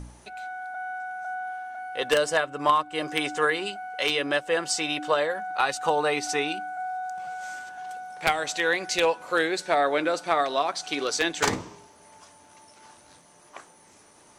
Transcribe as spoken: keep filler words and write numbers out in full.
It does have the Mach M P three, A M F M C D player, ice cold A C, power steering, tilt, cruise, power windows, power locks, keyless entry.